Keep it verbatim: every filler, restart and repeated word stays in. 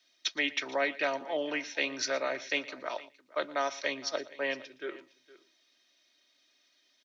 me to write down only things that I think about, but not things I plan to do.